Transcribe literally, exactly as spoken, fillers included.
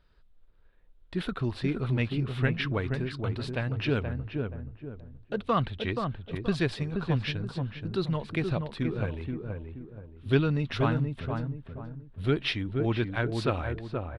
Difficulty of making French waiters understand German. Advantages of possessing a conscience that does not get up too early. Villainy triumphant. Virtue ordered outside.